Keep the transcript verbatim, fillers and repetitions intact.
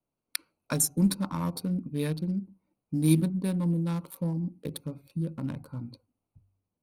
Als Unterarten werden neben der Nominatform etwa vier anerkannt.